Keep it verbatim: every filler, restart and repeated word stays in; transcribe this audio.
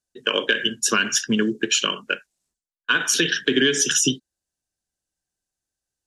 Tage in zwanzig Minuten gestanden. Herzlich begrüße ich Sie